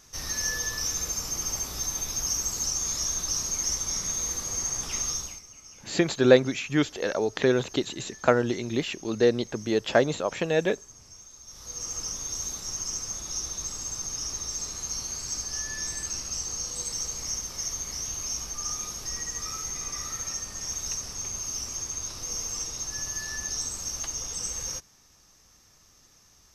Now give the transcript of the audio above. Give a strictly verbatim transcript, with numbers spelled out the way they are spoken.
Since the language used at our clearance gates is currently English, will there need to be a Chinese option added?